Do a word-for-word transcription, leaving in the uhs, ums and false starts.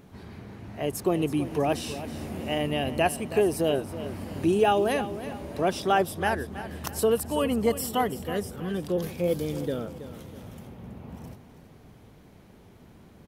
It's going to be brush, and uh, that's because uh, B L M, Brush Lives Matter. So let's go ahead and get started, guys. I'm gonna go ahead and uh,